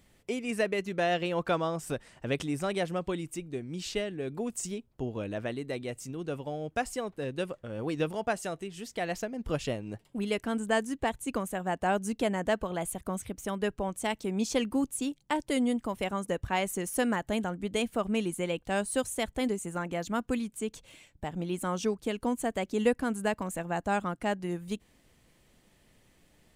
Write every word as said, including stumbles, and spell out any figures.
Élisabeth Hubert et on commence avec les engagements politiques de Michel Gauthier pour la vallée d'Agatineau devront, patienter, dev, euh, oui, devront patienter jusqu'à la semaine prochaine. Oui, le candidat du Parti conservateur du Canada pour la circonscription de Pontiac, Michel Gauthier, a tenu une conférence de presse ce matin dans le but d'informer les électeurs sur certains de ses engagements politiques. Parmi les enjeux auxquels compte s'attaquer le candidat conservateur en cas de victoire,